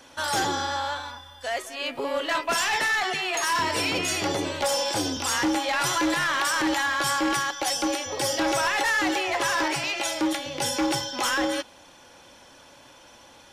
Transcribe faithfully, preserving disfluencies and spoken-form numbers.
कशी भूल पडाली हरीची माझ्या मनाला, कशी भूल पडाली हरीची माझी